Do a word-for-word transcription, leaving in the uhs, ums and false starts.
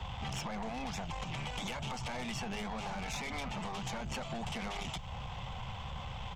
свайго мужа. Як паставіліся да яго на рашэнне вылучацца ў кіраўнікі?